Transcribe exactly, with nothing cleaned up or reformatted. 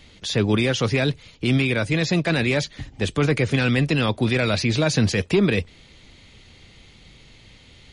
Seguridad Social y Migraciones en Canarias, después de que finalmente no acudiera a las islas en septiembre.